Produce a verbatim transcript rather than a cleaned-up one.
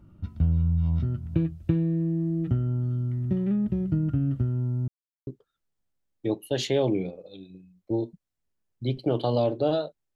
Yoksa şey oluyor, bu dik notalarda